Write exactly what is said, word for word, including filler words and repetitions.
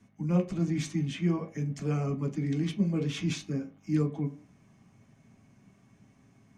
Una altra distinció entre el materialisme marxista i el